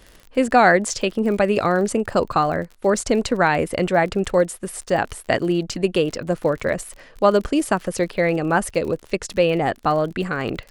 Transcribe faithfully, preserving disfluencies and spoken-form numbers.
His guards, taking him by the arms and coat collar, forced him to rise and dragged him towards the steps that lead to the gate of the fortress, while the police officer carrying a musket with fixed bayonet followed behind.